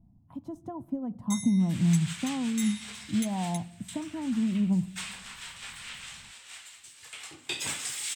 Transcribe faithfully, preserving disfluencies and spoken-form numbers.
I just don't feel like talking right now. Sorry. Yeah, sometimes we even...